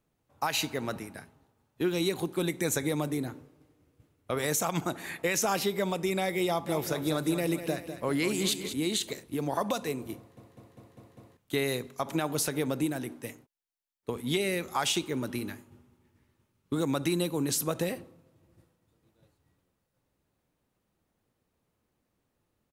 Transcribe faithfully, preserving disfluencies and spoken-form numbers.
आशिक Medina, क्योंकि ये खुद को लिखते हैं सगे मदीना। अब ऐसा ऐसा आशिक मदीना है कि ये आपने सगे मदीना लिखता है। और यही इश्क, ये इश्क है, ये मोहब्बत है इनकी कि अपने आप को सगे मदीना लिखते हैं। तो ये आशिक मदीना है, क्योंकि मदीने को निस्बत है